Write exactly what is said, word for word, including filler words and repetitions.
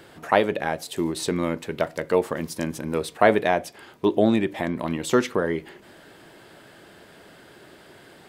private ads too, similar to DuckDuckGo, for instance, and those private ads will only depend on your search query.